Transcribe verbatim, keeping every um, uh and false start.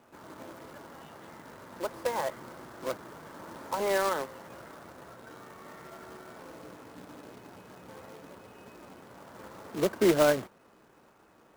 What's that? What? On your arm. Look behind.